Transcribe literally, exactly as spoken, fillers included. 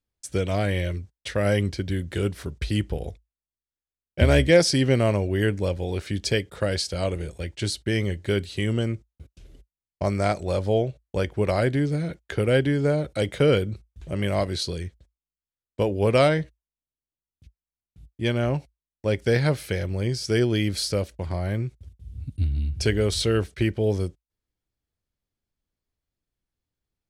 than I am trying to do good for people. And I guess even on a weird level, if you take Christ out of it, like just being a good human on that level, like, would I do that? Could I do that? I could. I mean, obviously. But would I? You know, like they have families, they leave stuff behind mm-hmm. to go serve people that